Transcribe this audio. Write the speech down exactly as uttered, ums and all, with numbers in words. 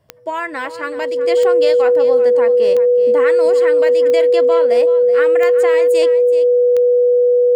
পর্ণা সাংবাদিকদের সঙ্গে কথা বলতে থাকে। ধানু সাংবাদিকদেরকে বলে, আমরা চাই যে